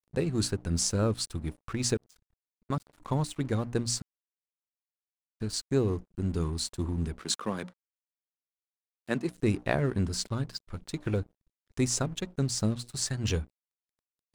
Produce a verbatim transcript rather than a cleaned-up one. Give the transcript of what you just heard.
They who set themselves to give precepts must of course regard themselves with skill than those to whom they prescribe. And if they err in the slightest particular, they subject themselves to censure.